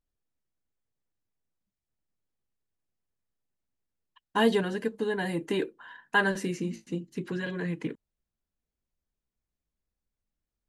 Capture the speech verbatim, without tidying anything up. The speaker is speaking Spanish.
Ay, yo no sé qué puse en adjetivo. Ah, no, sí, sí, sí, sí puse algún adjetivo.